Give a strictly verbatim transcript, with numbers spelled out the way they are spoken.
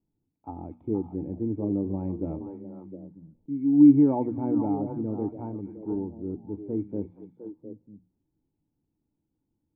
uh, kids and, and things along those lines. Of we hear all the time about, you know, their time in school is the, the safest